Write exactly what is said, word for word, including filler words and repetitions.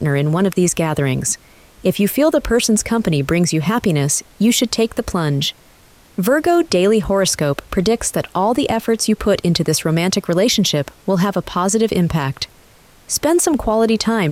partner in one of these gatherings. If you feel the person's company brings you happiness, you should take the plunge. Virgo Daily Horoscope predicts that all the efforts you put into this romantic relationship will have a positive impact. Spend some quality time